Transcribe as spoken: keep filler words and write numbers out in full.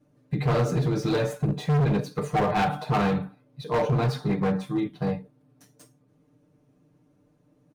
Because it was less than two minutes before half-time, it automatically went to replay.